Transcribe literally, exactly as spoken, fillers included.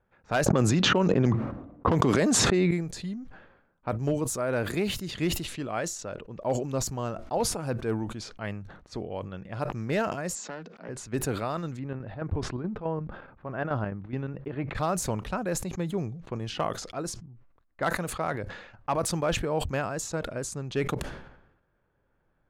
Das heißt, man sieht schon, in einem konkurrenzfähigen Team hat Moritz Seider richtig, richtig viel Eiszeit. Und auch um das mal außerhalb der Rookies einzuordnen. Er hat mehr Eiszeit als Veteranen wie einen Hampus Lindholm von Anaheim, wie einen Erik Karlsson. Klar, der ist nicht mehr jung von den Sharks, alles gar keine Frage. Aber zum Beispiel auch mehr Eiszeit als einen Jacob